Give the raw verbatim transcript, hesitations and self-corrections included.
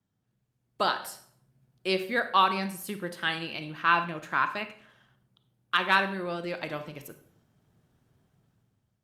But if your audience is super tiny and you have no traffic, I gotta be real with you, I don't think it's a